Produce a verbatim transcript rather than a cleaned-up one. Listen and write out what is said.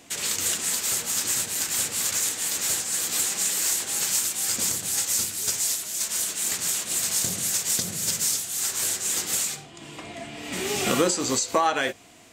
Now this is a spot I